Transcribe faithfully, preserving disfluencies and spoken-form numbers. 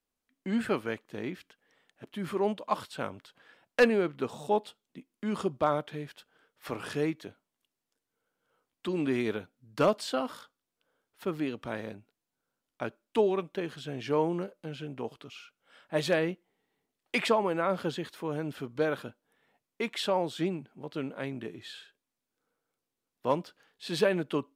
u verwekt heeft, hebt u veronachtzaamd en u hebt de God die u gebaard heeft vergeten. Toen de Heere dat zag, verwierp hij hen uit toorn tegen zijn zonen en zijn dochters. Hij zei: ik zal mijn aangezicht voor hen verbergen. Ik zal zien wat hun einde is. Want ze zijn een tot